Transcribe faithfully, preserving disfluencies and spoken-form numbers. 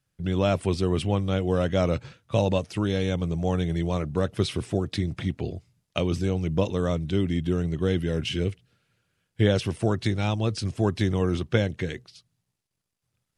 me laugh was there was one night where I got a call about three a.m. in the morning and he wanted breakfast for fourteen people. I was the only butler on duty during the graveyard shift. He asked for fourteen omelets and fourteen orders of pancakes.